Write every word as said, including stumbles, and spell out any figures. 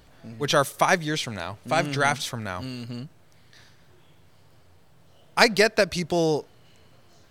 mm-hmm. which are five years from now, five mm-hmm. drafts from now. Mm-hmm. I get that people